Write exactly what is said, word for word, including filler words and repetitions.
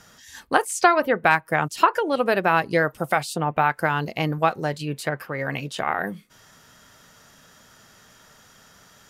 Let's start with your background. Talk a little bit about your professional background and what led you to a career in H R.